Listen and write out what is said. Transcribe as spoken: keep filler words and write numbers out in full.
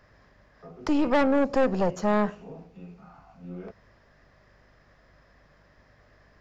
Ты ебанутая, блядь, а?